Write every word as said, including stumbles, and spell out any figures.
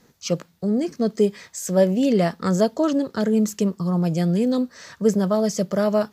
Щоб уникнути свавілля, за кожним римським громадянином визнавалося право